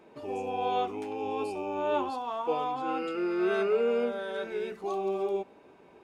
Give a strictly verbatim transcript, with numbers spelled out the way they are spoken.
Chorus Angelico